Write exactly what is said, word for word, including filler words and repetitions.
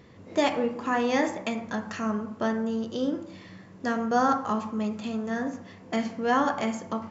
that requires an accompanying number of maintenance as well as